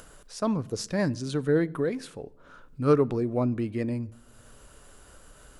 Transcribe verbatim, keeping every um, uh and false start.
Some of the stanzas are very graceful, notably one beginning,